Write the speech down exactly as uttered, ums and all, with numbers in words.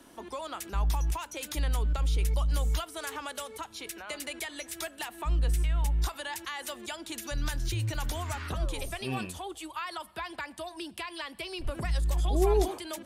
I'm grown up now, can't partake in no dumb shit. Got no gloves on a hammer, don't touch it. Nah. Them they get legs spread like fungus. Ew. Cover the eyes of young kids when man's cheek and I bore a tongue kiss. If anyone mm. told you I love bang bang, don't mean gangland, they mean Berettas. Got holes from holding the